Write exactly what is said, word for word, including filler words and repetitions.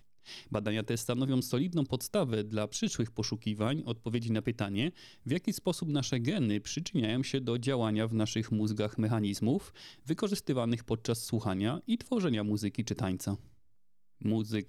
Badania te stanowią solidną podstawę dla przyszłych poszukiwań odpowiedzi na pytanie, w jaki sposób nasze geny przyczyniają się do działania w naszych mózgach mechanizmów wykorzystywanych podczas słuchania i tworzenia muzyki czy tańca. Muzyk